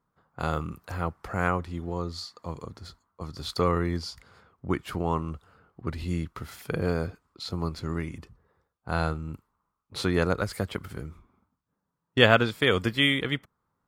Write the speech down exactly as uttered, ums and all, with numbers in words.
um, how proud he was of, of the of the stories. Which one would he prefer someone to read? Um, so yeah, let, let's catch up with him. Yeah, how does it feel? Did you have you